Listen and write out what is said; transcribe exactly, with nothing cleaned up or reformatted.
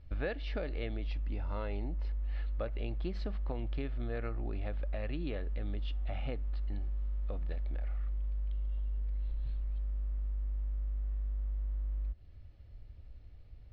virtual image behind, but in case of concave mirror we have a real image ahead in, of that mirror.